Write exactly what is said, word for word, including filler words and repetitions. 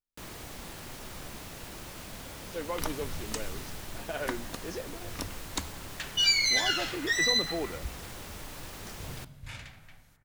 So rugby's obviously in Wales. Um, is it in Wales? Why is that? It's on the border.